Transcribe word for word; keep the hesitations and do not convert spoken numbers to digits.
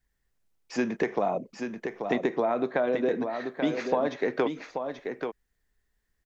Precisa de teclado. Precisa de teclado. Tem teclado, cara. Tem teclado, cara. Pink Floyd, então. Pink Floyd, então.